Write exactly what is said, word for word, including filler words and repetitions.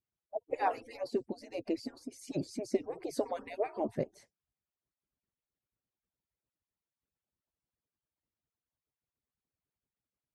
On peut arriver à se poser des questions si, si, si c'est nous qui sommes en erreur, en fait.